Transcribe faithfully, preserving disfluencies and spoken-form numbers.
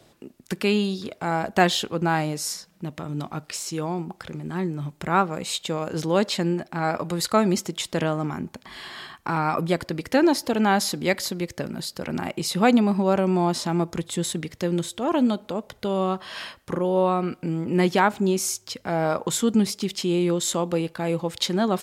такий а, теж одна із, напевно, аксіом кримінального права, що злочин а, обов'язково містить чотири елементи. А, об'єкт – об'єктивна сторона, суб'єкт – суб'єктивна сторона. І сьогодні ми говоримо саме про цю суб'єктивну сторону, тобто про наявність е, осудності в тієї особи, яка його вчинила,